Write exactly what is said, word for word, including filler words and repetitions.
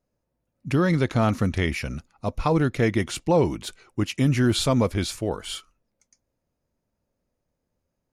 During the confrontation, a powder keg explodes, which injures some of his force.